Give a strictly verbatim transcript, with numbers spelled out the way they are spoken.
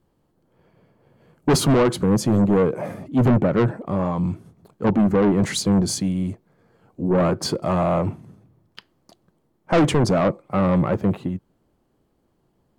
with some more experience, he can get even better. Um, it'll be very interesting to see what uh, how he turns out. Um, I think he